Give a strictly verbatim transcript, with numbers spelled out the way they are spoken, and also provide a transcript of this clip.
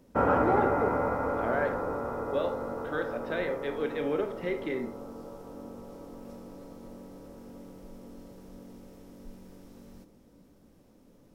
All right. Well, Chris, I tell you, it would it would have taken.